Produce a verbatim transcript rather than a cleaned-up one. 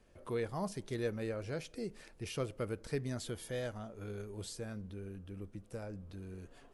Cohérence et quel est le meilleur G H T. Les choses peuvent très bien se faire hein, euh, au sein de, de l'hôpital de